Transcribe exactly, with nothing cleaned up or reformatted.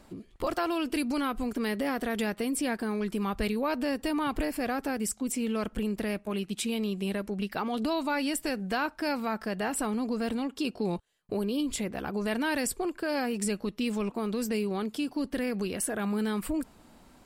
Portalul Tribuna punct m d atrage atenția că în ultima perioadă tema preferată a discuțiilor printre politicienii din Republica Moldova este dacă va cădea sau nu guvernul Chicu. Unii, cei de la guvernare, spun că executivul condus de Ion Chicu trebuie să rămână în funcție.